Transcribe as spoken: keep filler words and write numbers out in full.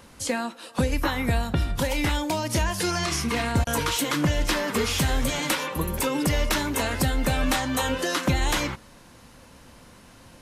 会烦扰，会让我加速了心跳。选的这个少年，懵懂着长大，长高慢慢的改。